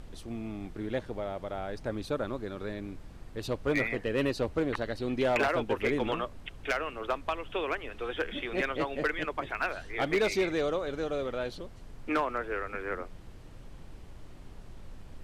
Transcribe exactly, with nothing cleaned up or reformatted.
es un privilegio para, para esta emisora, ¿no? Que nos den esos premios, eh, que te den esos premios, o sea, que ha sido un día claro, bastante porque feliz, como ¿no? No, claro, nos dan palos todo el año, entonces si un día nos dan un premio no pasa nada. ¿A mí no si es de oro? ¿Es de oro de verdad eso? No, no es de oro, no es de oro.